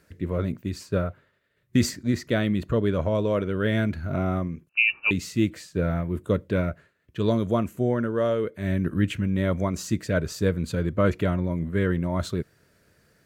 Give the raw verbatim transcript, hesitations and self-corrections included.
I think this uh, this this game is probably the highlight of the round. Um, six, uh, we've got uh, Geelong have won four in a row, and Richmond now have won six out of seven. So they're both going along very nicely.